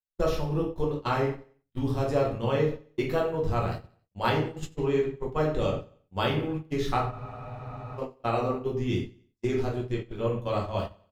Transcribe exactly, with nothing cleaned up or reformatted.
সংরক্ষণ আইন দু হাজার নয়ের একান্ন ধারায় মাইনুল স্টোরের প্রোপাইটর মাইনুলকে সাত কারাদণ্ড দিয়ে জেল হাজতে প্রেরণ করা হয়।